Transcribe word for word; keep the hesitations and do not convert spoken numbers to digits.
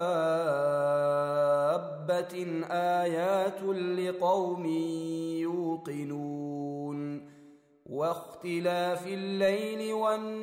آيات لقوم يوقنون واختلاف الليل والنهار